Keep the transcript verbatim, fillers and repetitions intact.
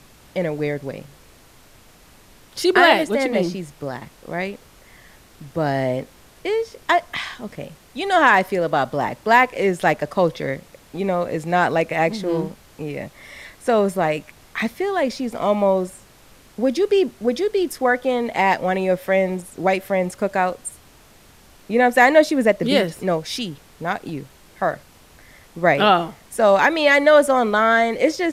in a weird way. She black. I understand what you that mean? She's black, right? But is I okay? You know how I feel about black. Black is like a culture. You know, it's not like actual. Mm-hmm. Yeah. So it's like I feel like she's almost. Would you be Would you be twerking at one of your friends, white friends' cookouts? You know what I'm saying? I know she was at the yes. beach. No, she, not you, her. Right. Oh. So I mean, I know it's online. It's just